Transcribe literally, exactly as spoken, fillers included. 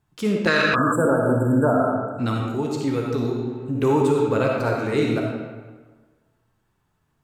ಕಿನ್ tyre puncture ಆಗಿದ್ರಿಂದ ನಮ್ಮ ಕೋಚ್ಗೆ ಇವತ್ತು ಡೋಜೋ ಬರಕ್ಕಾಗ್ಲೇ ಇಲ್ಲ.